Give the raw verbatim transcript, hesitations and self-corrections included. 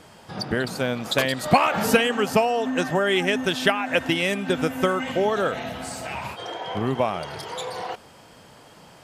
Pearson, same spot, same result as where he hit the shot at the end of the third quarter. Ruban.